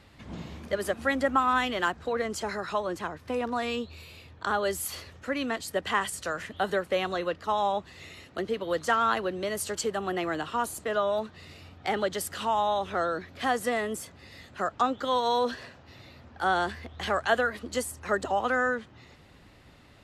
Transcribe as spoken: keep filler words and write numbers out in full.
that was a friend of mine, and I poured into her whole entire family. I was pretty much the pastor of their family, would call when people would die, would minister to them when they were in the hospital, and would just call her cousins, her uncle, uh, her other, just her daughter,